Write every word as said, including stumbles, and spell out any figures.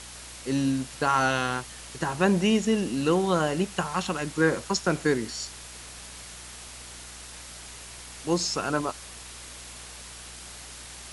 ال- بتاع بتاع فان ديزل، اللي هو ليه بتاع عشر اجزاء، فاست اند فيريوس. بص انا